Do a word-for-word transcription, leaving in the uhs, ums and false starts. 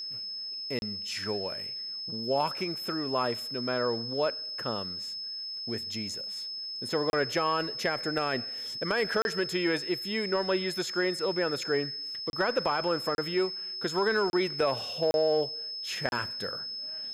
and joy, walking through life no matter what comes with Jesus. And so we're going to John chapter nine. And my encouragement to you is if you normally use the screens, it'll be on the screen, but grab the Bible in front of you because we're going to read the whole chapter.